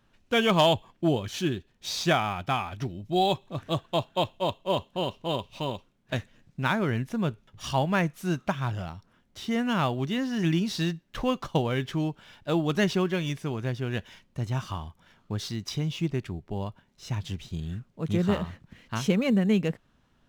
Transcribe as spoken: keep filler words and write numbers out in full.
大家好，我是夏大主播。哎，哪有人这么豪迈自大的啊？天啊，我今天是临时脱口而出。呃，我再修正一次，我再修正。大家好，我是谦虚的主播夏志平。我觉得前面的那个